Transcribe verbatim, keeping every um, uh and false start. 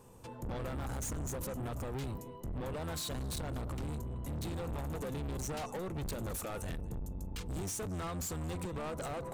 मौलाना हसन जफर नकवी, मौलाना शहनशाह नकवी, इंजीनियर मोहम्मद अली मिर्ज़ा और भी चंद अफराद हैं। ये सब नाम सुनने के बाद आप